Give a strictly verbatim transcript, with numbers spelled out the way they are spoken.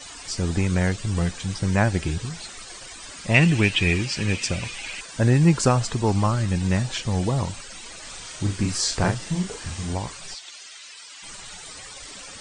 so the American merchants and navigators, and which is, in itself, an inexhaustible mine of national wealth, would be stifled and lost.